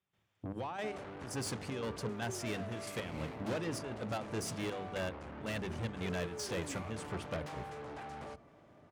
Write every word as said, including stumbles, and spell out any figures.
Why does this appeal to Messi and his family? What is it about this deal that landed him in the United States from his perspective?